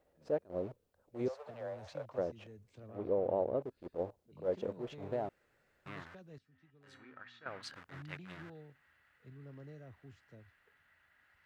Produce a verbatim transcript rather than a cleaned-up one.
Secondly, we owe the Venerians a grudge, and we owe all other people a grudge of wishing them, as we ourselves have been taken in.